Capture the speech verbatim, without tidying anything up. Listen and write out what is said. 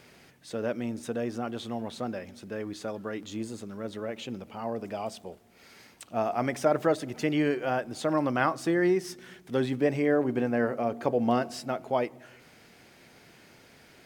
So that means today's not just a normal Sunday. Today we celebrate Jesus and the resurrection and the power of the gospel. Uh, I'm excited for us to continue uh, the Sermon on the Mount series. For those who've been here, we've been in there a couple months, not quite